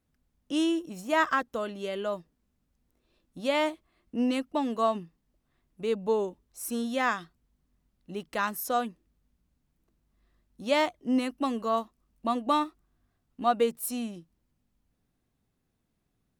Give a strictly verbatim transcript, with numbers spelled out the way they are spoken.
Ivia atɔliɛlɔ yɛ nnekpɔngɔm bebo sinya likansɔi yɛ nnekpɔngɔ kpɔngbɔn mɔbeti